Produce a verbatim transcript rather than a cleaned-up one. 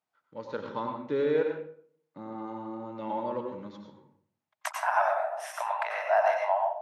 Monster Hunter. Ah, no, no lo conozco. Ah, es como que da demo.